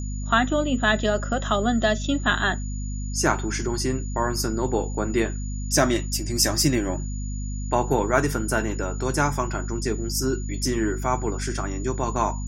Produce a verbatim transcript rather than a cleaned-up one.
华州立法者可讨论的新法案。下图市中心 Barnes and Noble 关店。下面请听详细内容。包括 Redfin 在内的多家房产中介公司于近日发布了市场研究报告，